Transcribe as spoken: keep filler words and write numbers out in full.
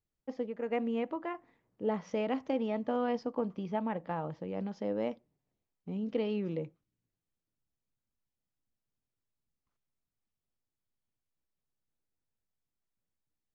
Eso yo creo que en mi época las ceras tenían todo eso con tiza marcado, eso ya no se ve, es increíble.